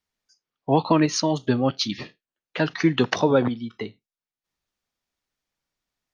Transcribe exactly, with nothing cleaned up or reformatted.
Reconnaissance de motifs, calcul de probabilité.